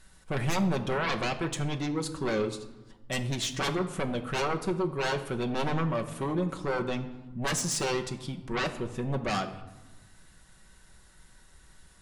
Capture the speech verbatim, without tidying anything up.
For him the door of opportunity was closed, and he struggled from the cradle to the grave for the minimum of food and clothing necessary to keep breath within the body.